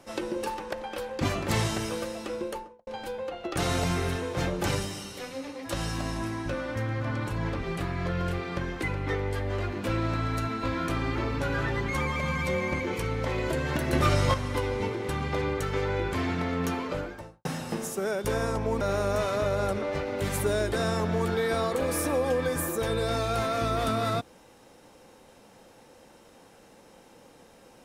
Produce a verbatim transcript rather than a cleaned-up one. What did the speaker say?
سلامنا سلام يا رسول السلام.